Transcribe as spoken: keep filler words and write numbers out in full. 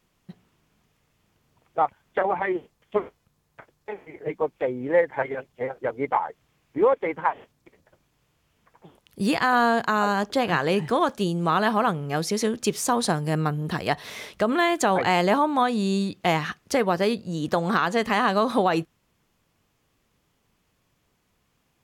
嗱，就係你個地咧睇有有有幾大。如果地太……咦，阿阿 Jack 啊，你嗰個電話咧可能有少少接收上嘅問題啊。咁咧就誒、呃，你可唔可以誒、呃，即係或者移動下，即係睇下嗰個位置。